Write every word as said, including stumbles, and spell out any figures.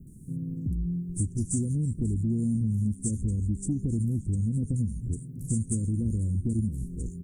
Successivamente le due hanno iniziato a discutere molto animatamente, senza arrivare a un chiarimento.